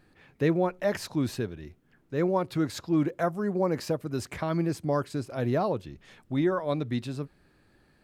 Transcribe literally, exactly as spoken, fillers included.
They want exclusivity. They want to exclude everyone except for this communist Marxist ideology. We are on the beaches of